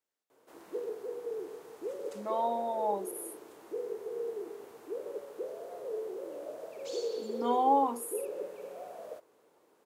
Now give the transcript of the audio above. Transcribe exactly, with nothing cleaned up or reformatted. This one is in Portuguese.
Nossa. Nossa.